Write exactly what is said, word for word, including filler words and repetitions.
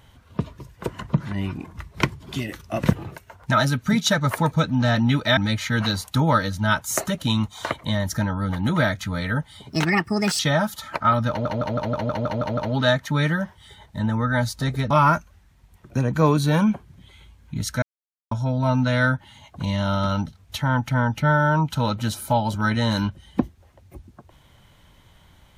And get it up. Now, as a pre-check before putting that new actuator, make sure this door is not sticking and it's going to ruin the new actuator. Is we're going to pull this shaft out of the old, old, old, old, old, old actuator, and then we're going to stick it spot that it goes in. You just got a hole on there and turn, turn, turn till it just falls right in.